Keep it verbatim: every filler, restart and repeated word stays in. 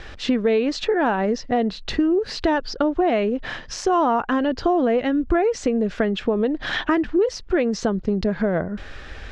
She raised her eyes, and two steps away saw Anatole embracing the Frenchwoman and whispering something to her.